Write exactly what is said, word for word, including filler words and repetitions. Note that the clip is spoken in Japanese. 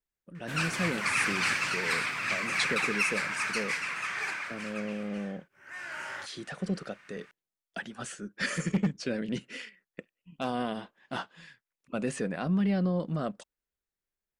ラニーニャサイエンスって、まあ、エヌエイチケーがプロデュースなんですけど、あのー、聞いたこととかってありますちなみに。ああ、あ、まあですよね。あんまりあの、まあ、